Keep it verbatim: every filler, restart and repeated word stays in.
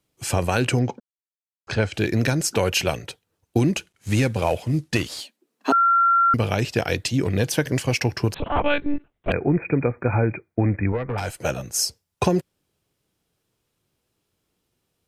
Verwaltung, Kräfte in ganz Deutschland. Und wir brauchen dich. Im Bereich der I T- und Netzwerkinfrastruktur zu arbeiten. Bei uns stimmt das Gehalt und die Work-Life-Balance. Kommt